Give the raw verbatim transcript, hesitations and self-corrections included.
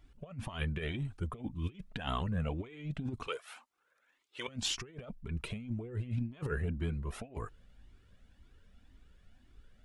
One fine day the goat leaped down and away to the cliff. He went straight up and came where he never had been before.